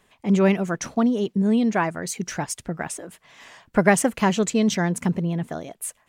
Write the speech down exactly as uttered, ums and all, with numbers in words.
and join over twenty-eight million drivers who trust Progressive. Progressive Casualty Insurance Company and Affiliates.